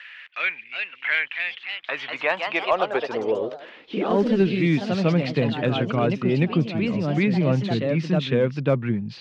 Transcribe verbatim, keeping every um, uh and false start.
As he began to get on a bit in the world, he altered his views to some extent as regards the iniquity of squeezing onto a decent share of the doubloons.